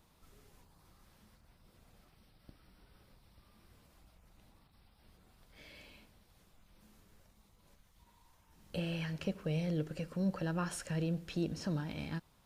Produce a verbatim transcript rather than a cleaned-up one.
E anche quello, perché comunque la vasca riempì, insomma, è